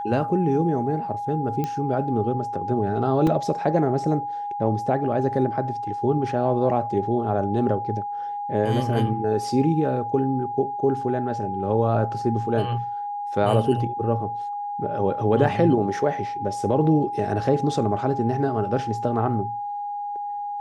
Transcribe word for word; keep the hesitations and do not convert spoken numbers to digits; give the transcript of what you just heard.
لا، كل يوم يوميا حرفيا، ما فيش يوم بيعدي من غير ما استخدمه. يعني انا ولا ابسط حاجه، انا مثلا لو مستعجل وعايز اكلم حد في التليفون، مش هقعد ادور على التليفون على النمره وكده. آه امم. مثلا سيري، آه، كل كل فلان مثلا، اللي هو اتصل بفلان، امم. فعلى طول امم. تجيب الرقم. هو هو ده حلو امم. ومش وحش، بس برضو يعني انا خايف نوصل لمرحله ان احنا ما نقدرش نستغنى عنه.